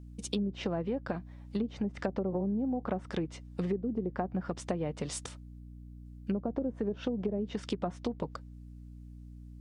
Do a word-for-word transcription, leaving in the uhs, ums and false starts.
имя человека, личность которого он не мог раскрыть ввиду деликатных обстоятельств, но который совершил героический поступок,